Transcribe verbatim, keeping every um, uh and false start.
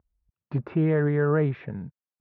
deterioration